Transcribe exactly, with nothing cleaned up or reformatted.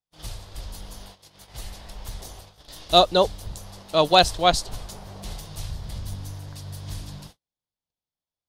Oh, nope. Uh, west, west.